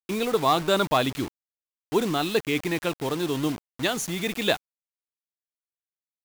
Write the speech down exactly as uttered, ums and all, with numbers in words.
നിങ്ങളുടെ വാഗ്ദാനം പാലിക്കൂ. ഒരു നല്ല കേക്കിനേക്കാൾ കുറഞ്ഞതൊന്നും ഞാൻ സ്വീകരിക്കില്ല.